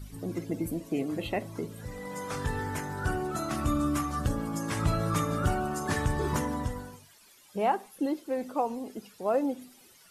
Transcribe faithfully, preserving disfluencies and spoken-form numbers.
und dich mit diesen Themen beschäftigst. Herzlich willkommen. Ich freue mich